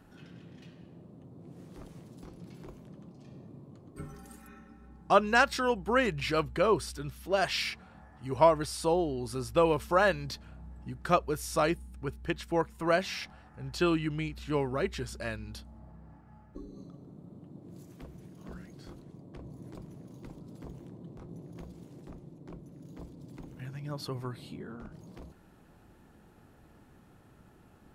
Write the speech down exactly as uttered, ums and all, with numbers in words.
Unnatural bridge of ghost and flesh. You harvest souls as though a friend. You cut with scythe, with pitchfork thresh, until you meet your righteous end. Alright. Anything else over here?